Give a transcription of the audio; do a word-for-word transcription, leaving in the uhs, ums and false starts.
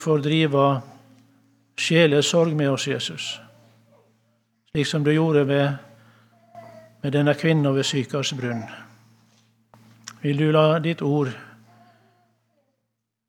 får drive sjelesorg med oss, Jesus. Slik som du gjorde ved, med denne kvinnen ved Sykars brunn. Vil du la ditt ord